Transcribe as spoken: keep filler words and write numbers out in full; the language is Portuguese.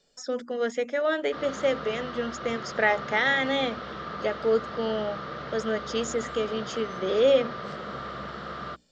assunto com você que eu andei percebendo de uns tempos para cá, né? De acordo com as notícias que a gente vê,